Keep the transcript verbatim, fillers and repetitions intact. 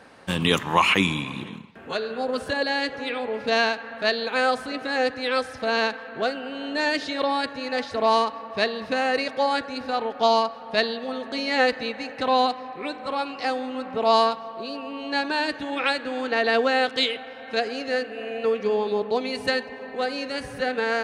الرحيم والمرسلات عرفا فالعاصفات عصفا والناشرات نشرا فالفارقات فرقا فالملقيات ذكرا عذرا أو نذرا إنما توعدون لواقع فإذا النجوم طمست وإذا السماء